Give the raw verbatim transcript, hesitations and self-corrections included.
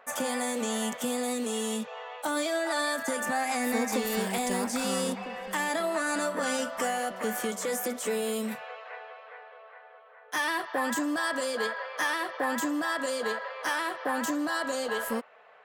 It's killing me, killing me. All your love takes my energy, energy. I don't wanna wake up if you're just a dream. I want you, my baby. I want you, my baby. I want you, my baby.